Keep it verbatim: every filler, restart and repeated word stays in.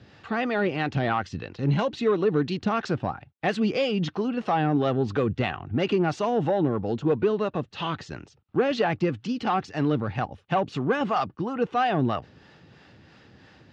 primary antioxidant and helps your liver detoxify. As we age, glutathione levels go down, making us all vulnerable to a buildup of toxins. RegActive Detox and Liver Health helps rev up glutathione levels.